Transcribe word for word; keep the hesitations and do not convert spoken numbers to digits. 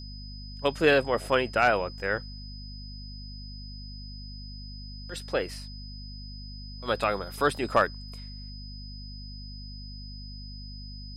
Hopefully I have more funny dialogue there. First place. What am I talking about? First new card.